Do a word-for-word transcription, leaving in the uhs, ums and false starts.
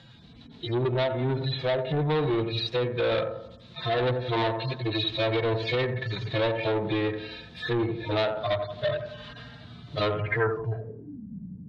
You would not use this file cable, you would just take the pilot from our kit and just plug it in straight because its connection would be free and not occupied. That would be cool.